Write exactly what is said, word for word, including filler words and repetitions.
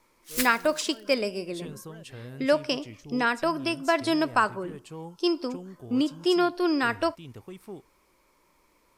নাটক শিখতে লেগে গেলেন। লোকে নাটক দেখবার জন্য পাগল, কিন্তু নিত্য নতুন নাটক